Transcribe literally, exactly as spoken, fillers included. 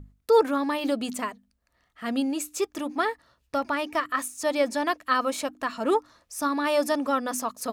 कस्तो रमाइलो विचार! हामी निश्चित रूपमा तपाईँका आश्चर्यजनक आवश्यकताहरू समायोजन गर्न सक्छौँ।